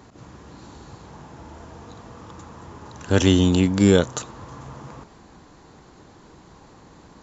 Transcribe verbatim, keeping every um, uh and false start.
ренегат